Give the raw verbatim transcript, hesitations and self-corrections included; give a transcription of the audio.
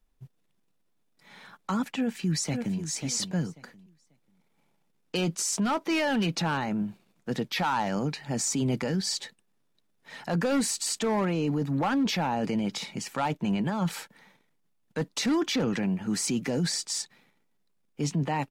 After a few seconds, he spoke. It's not the only time that a child has seen a ghost. A ghost story with one child in it is frightening enough, but two children who see ghosts, isn't that